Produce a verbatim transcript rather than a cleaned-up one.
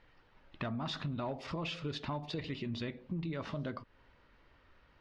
Der Maskenlaubfrosch frisst hauptsächlich Insekten, die er von der